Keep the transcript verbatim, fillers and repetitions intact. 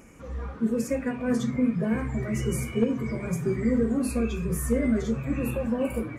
E você é capaz de cuidar com mais respeito, com mais ternura, não só de você, mas de tudo à sua volta.